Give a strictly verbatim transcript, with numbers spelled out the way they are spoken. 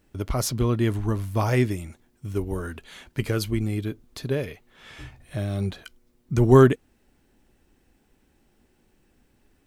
the possibility of reviving the Word because we need it today. And the word